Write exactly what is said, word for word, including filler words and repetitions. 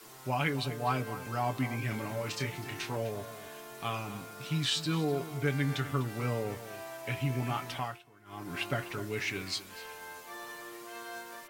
while he was alive, of browbeating him and always taking control, um, he's still bending to her will, and he will not talk to her now and respect her wishes.